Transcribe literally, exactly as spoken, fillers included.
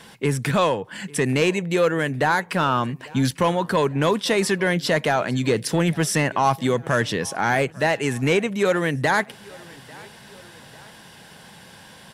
is go to native deodorant dot com, use promo code NOCHASER during checkout, and you get twenty percent off your purchase. All right, that is native deodorant dot com.